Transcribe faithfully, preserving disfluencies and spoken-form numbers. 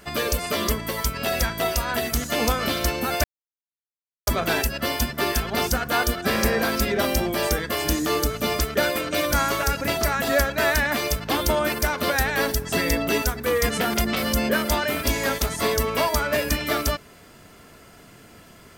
pelo Senhor, e a comadre me empurrando até e a moçada no terreiro atira fogo sem fio. E a meninada brinca de ené, amor e café sempre na mesa. E a moreninha pra cima com alegria.